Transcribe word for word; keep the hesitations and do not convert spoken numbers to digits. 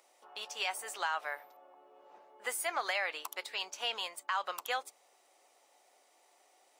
BTS's Lauver. The similarity between Taemin's album Guilty